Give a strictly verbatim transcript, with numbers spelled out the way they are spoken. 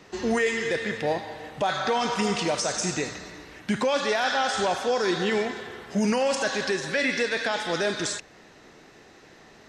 wooing the people, but don't think you have succeeded. Because the others who are following you, who knows that it is very difficult for them to